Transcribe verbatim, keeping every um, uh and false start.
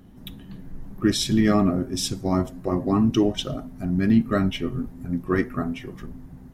Griciliano is survived by one daughter and many grandchildren and great-grandchildren.